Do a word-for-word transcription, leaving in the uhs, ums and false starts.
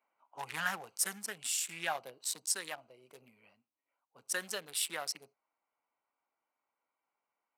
哦，原来我真正需要的是这样的一个女人，我真正的需要是一个